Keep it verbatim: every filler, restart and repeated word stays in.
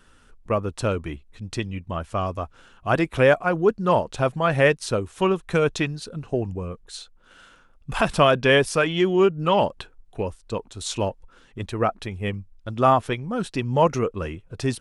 Brother Toby, continued my father, I declare I would not have my head so full of curtains and hornworks. That I dare say you would not, quoth Doctor Slop, interrupting him, and laughing most immoderately at his